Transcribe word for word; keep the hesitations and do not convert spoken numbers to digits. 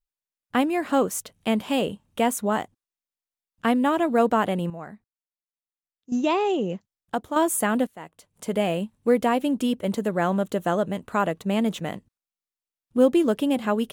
I'm your host, and hey, guess what? I'm not a robot anymore. Yay! Applause sound effect. Today, we're diving deep into the realm of development product management. We'll be looking at how we